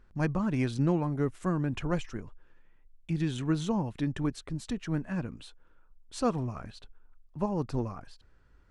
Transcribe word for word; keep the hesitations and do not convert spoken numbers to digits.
My body is no longer firm and terrestrial. It is resolved into its constituent atoms, subtilized, volatilized.